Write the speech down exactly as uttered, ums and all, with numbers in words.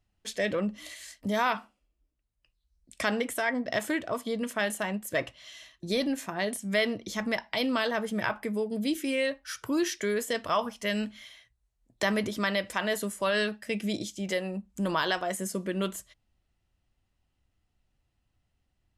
stellt und ja, kann nichts sagen, erfüllt auf jeden Fall seinen Zweck. Jedenfalls, wenn, ich habe mir einmal, habe ich mir abgewogen, wie viel Sprühstöße brauche ich denn, damit ich meine Pfanne so voll kriege, wie ich die denn normalerweise so benutze.